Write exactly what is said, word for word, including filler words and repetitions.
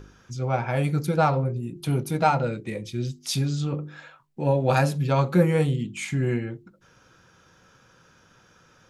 之外，还有一个最大的问题，就是最大的点，其实其实是我我还是比较更愿意去